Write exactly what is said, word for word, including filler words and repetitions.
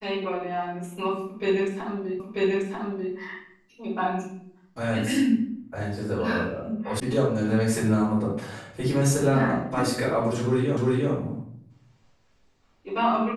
Şey böyle yani sınıf belirten bir belirten bir şey bence. Evet. Bence de bu arada. O biliyorum ne demek istediğini anladım. Peki mesela Yani başka abur cubur yiyor, yiyor mu? ben abur